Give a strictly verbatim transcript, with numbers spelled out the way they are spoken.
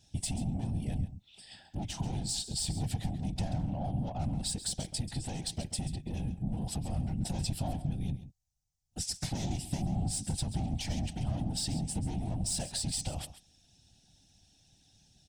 eighteen million, which was significantly down on what analysts expected, because they expected uh, north of one hundred thirty-five million. There's clearly things that are being changed behind the scenes, the really unsexy stuff.